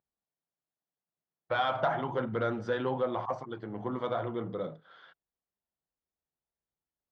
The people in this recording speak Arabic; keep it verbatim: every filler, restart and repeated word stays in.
فافتح لوكال براند زي لوجا اللي حصلت، ان كله فتح لوكال براند.